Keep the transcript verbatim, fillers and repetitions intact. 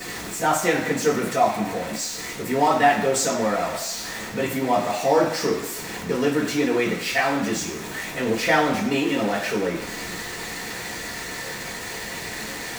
It's not standard conservative talking points. If you want that, go somewhere else. But if you want the hard truth delivered to you in a way that challenges you and will challenge me intellectually,